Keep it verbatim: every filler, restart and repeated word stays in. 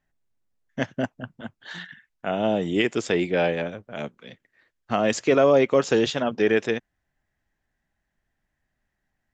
हाँ, ये तो सही कहा यार आपने। हाँ, इसके अलावा एक और सजेशन आप दे रहे थे।